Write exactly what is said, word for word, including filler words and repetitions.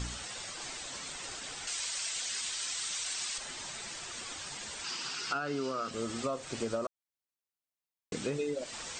ايوه بالظبط كده. لا، اللي هي